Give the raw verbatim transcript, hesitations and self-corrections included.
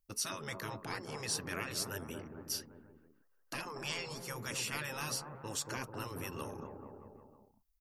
то целыми компаниями собирались на мельнице. Там мельники угощали нас мускатным вином.